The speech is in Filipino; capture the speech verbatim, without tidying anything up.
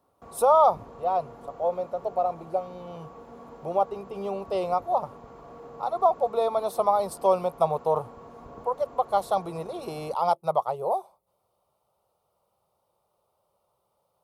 So, yan, sa comment na to parang biglang bumatingting yung tenga ko ah. Ano ba ang problema nyo sa mga installment na motor? Porket ba cash ang binili, eh, angat na ba kayo?